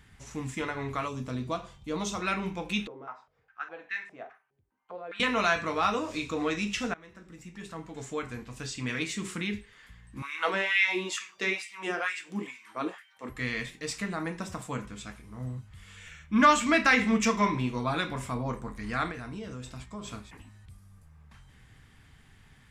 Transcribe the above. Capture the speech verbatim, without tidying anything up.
funciona con Call of Duty tal y cual, y vamos a hablar un poquito más. Advertencia, todavía no la he probado y como he dicho, la mente al principio está un poco fuerte, entonces si me veis sufrir, no me insultéis ni me hagáis bullying, ¿vale? Porque es, es que la mente está fuerte, o sea que no... No os metáis mucho conmigo, ¿vale? Por favor, porque ya me da miedo estas cosas.